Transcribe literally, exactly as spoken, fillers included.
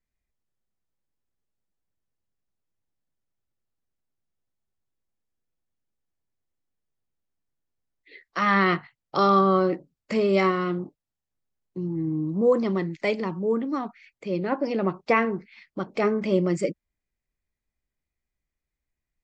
À, ờ, thì à, ừm, moon nhà mình tên là moon đúng không? Thì nó có nghĩa là mặt trăng. Mặt trăng thì mình sẽ